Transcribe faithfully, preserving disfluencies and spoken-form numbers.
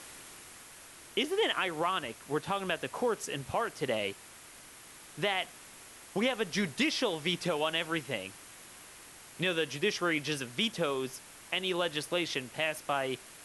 Isn't it ironic, we're talking about the courts in part today, that we have a judicial veto on everything? You know, the judiciary just vetoes any legislation passed by